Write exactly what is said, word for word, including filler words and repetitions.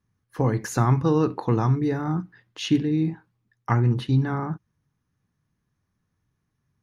For example, Colombia, Chile, Argentina.